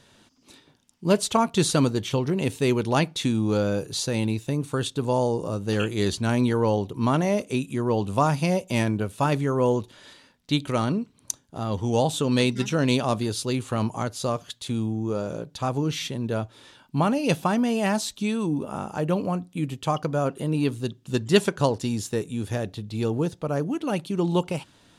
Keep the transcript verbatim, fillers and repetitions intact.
Let's talk to some of the children if they would like to uh, say anything. First of all, uh, there is nine-year-old Mane, eight-year-old Vahe, and a five-year-old Dikran, uh, who also made the journey, obviously, from Artsakh to uh, Tavush. And uh, Mane, if I may ask you, uh, I don't want you to talk about any of the, the difficulties that you've had to deal with, but I would like you to look ahead.